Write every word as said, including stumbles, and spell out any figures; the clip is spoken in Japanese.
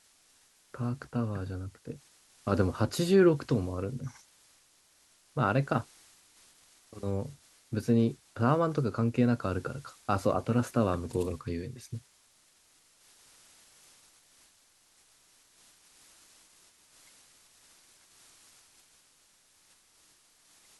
パークタワーじゃなくて。あ、でもはちじゅうろく棟もあるんだ。まあ、あれか。あの、別にタワマンとか関係なくあるからか。あ、そう、アトラスタワー向こう側が遊園ですね。